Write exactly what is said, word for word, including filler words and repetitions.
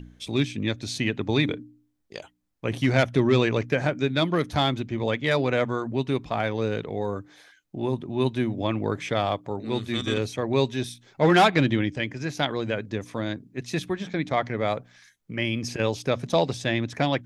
solution. You have to see it to believe it. Yeah. Like you have to really like to have the number of times that people are like, yeah, whatever, we'll do a pilot, or we'll, we'll do one workshop, or we'll mm-hmm. do this, or we'll just, or we're not going to do anything because it's not really that different. It's just, we're just going to be talking about main sales stuff. It's all the same. It's kind of like